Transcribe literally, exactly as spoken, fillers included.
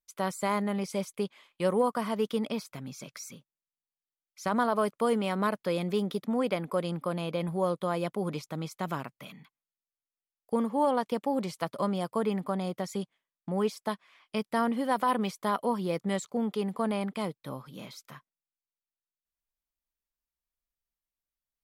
harrastaa säännöllisesti jo ruokahävikin estämiseksi. Samalla voit poimia Marttojen vinkit muiden kodinkoneiden huoltoa ja puhdistamista varten. Kun huollat ja puhdistat omia kodinkoneitasi, muista, että on hyvä varmistaa ohjeet myös kunkin koneen käyttöohjeesta.